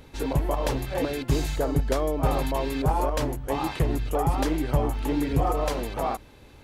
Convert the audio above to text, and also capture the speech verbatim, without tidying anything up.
to my phone. Main bitch got me gone, man, I'm all in the zone. And you can't replace me, ho, give me the throne.